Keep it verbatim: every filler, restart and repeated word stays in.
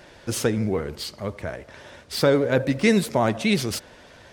The same words. Okay. So it begins by Jesus